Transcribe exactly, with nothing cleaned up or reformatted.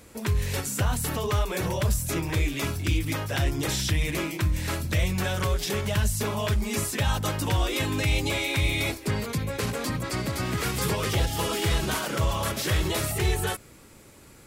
За столами гості милі і вітання щирі. День народження сьогодні, свято твоє нині. Твоє, твоє народження всі за...